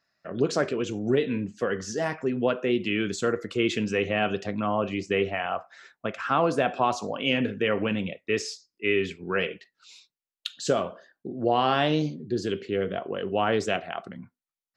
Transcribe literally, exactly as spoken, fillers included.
It looks like it was written for exactly what they do, the certifications they have, the technologies they have. Like, how is that possible? And they're winning it. This is rigged. So why does it appear that way? Why is that happening?